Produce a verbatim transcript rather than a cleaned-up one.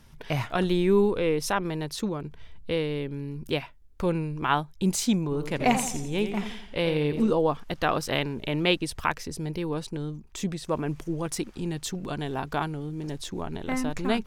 ja. og leve øh, sammen med naturen. Øh, ja, på en meget intim måde, kan man ja. sige. Ikke? Ja. Øh, Udover at der også er en, en magisk praksis, men det er jo også noget typisk, hvor man bruger ting i naturen, eller gør noget med naturen, eller ja, sådan. Ikke?